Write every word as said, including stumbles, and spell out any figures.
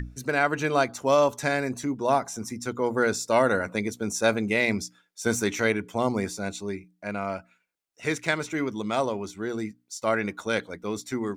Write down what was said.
He's been averaging like twelve, ten, and two blocks since he took over as starter. I think it's been seven games since they traded Plumlee, essentially. And uh, his chemistry with LaMelo was really starting to click. Like those two were